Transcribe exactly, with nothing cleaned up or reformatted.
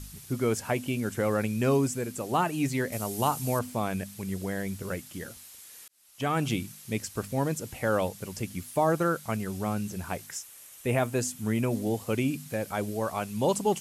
who goes hiking or trail running knows that it's a lot easier and a lot more fun when you're wearing the right gear. Janji makes performance apparel that'll take you farther on your runs and hikes. They have this merino wool hoodie that I wore on multiple